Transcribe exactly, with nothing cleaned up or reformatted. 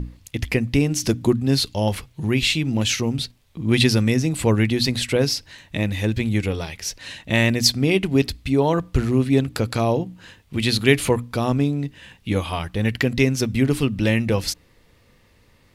It contains the goodness of reishi mushrooms, which is amazing for reducing stress and helping you relax. And it's made with pure Peruvian cacao, which is great for calming your heart. And it contains a beautiful blend of